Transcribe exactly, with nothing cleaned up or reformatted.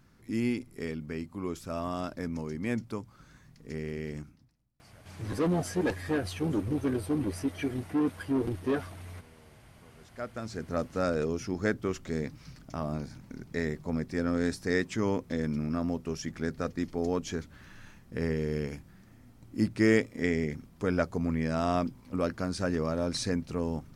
y el vehículo estaba en movimiento. Eh, Vous annoncez la création de nouvelles zones de sécurité prioritaires. Rescatan, se trata de dos sujetos que uh, eh, cometieron este hecho en una motocicleta tipo Boxer, eh, y que eh, pues la comunidad lo alcanza a llevar al centro